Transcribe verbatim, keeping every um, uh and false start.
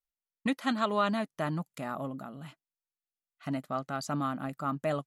Nyt hän haluaa näyttää nukkea Olgalle. Hänet valtaa samaan aikaan pelko